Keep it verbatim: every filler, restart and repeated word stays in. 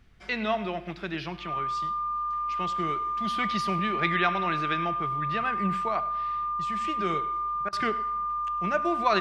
énorme de rencontrer des gens qui ont réussi. Je pense que tous ceux qui sont venus régulièrement dans les événements peuvent vous le dire, même une fois. Il suffit de... Parce que on a beau voir des